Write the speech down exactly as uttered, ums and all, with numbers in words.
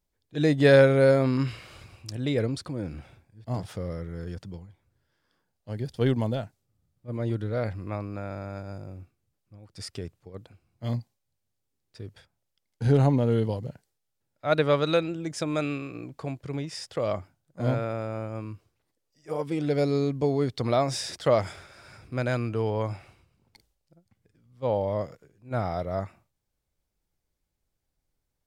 Det ligger um, Lerums kommun utanför ja. Göteborg. Ja, gött. Vad gjorde man där? Vad man gjorde där? Man, uh, man åkte skateboard. Ja. Typ. Hur hamnade du i Varberg? Ja, det var väl en, liksom en kompromiss, tror jag. Ja. Uh, jag ville väl bo utomlands, tror jag. Men ändå vara nära